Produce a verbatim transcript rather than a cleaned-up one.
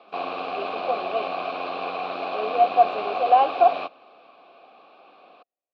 Eso por B. El parcero es el alfa.